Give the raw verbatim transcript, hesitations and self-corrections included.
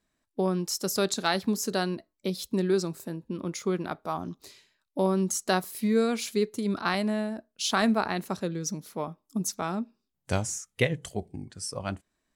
Und das Deutsche Reich musste dann echt eine Lösung finden und Schulden abbauen. Und dafür schwebte ihm eine scheinbar einfache Lösung vor. Und zwar das Gelddrucken. Das ist auch ein